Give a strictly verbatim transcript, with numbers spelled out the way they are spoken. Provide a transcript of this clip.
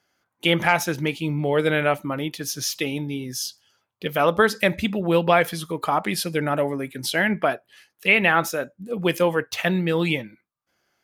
Game Pass is making more than enough money to sustain these developers, and people will buy physical copies, so they're not overly concerned. But they announced that with over ten million